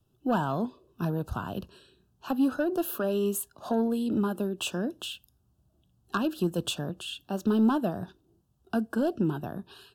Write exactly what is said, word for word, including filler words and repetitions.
"Well," I replied, "have you heard the phrase, Holy Mother Church? I view the Church as my mother, a good mother,